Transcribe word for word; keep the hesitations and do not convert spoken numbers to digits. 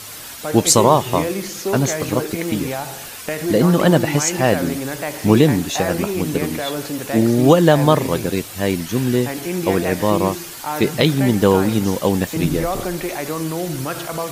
وبصراحة أنا استغربت كتير، لأنه أنا بحس حالي ملم بشعر محمود درويش، ولا مرة قريت هاي الجملة أو العبارة في أي من دواوينه أو نثرياته.